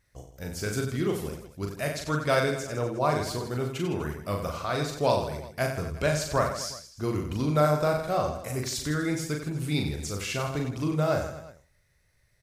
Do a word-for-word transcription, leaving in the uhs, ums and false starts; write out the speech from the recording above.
and says it beautifully with expert guidance and a wide assortment of jewelry of the highest quality at the best price. Go to Blue Nile dot com and experience the convenience of shopping Blue Nile.